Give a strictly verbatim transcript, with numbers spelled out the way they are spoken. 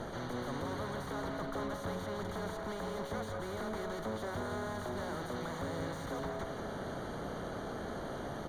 Come over and start up a conversation with just me, and trust me, I'll give it a chance. Now take my hand, stop.